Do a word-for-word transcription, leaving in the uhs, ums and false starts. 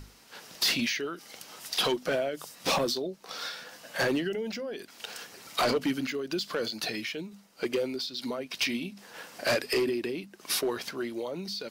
t-shirt, tote bag, puzzle, and you're going to enjoy it. I hope you've enjoyed this presentation. Again, this is Mike G at eight eight eight, four three one, seven